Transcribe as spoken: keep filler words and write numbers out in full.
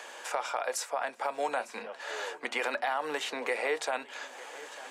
facher als vor ein paar Monaten. Mit ihren ärmlichen Gehältern